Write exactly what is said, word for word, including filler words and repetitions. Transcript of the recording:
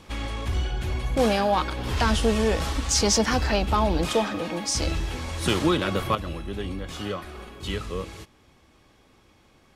互联网、大数据，其实它可以帮我们做很多东西。所以未来的发展，我觉得应该是要结合